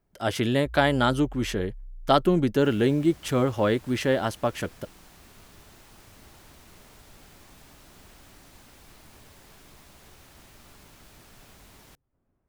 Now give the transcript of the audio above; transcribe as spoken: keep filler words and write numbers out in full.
आशिल्ले कांय नाजूक विशय, तातूंभितर लैंगीक छळ हो एक विशय आसपाक शकता.